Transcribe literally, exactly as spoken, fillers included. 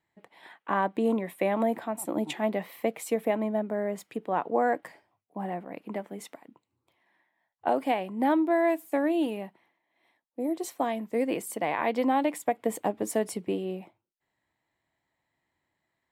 uh, be in your family, constantly trying to fix your family members, people at work, whatever. It can definitely spread. Okay, number three. We're just flying through these today. I did not expect this episode to be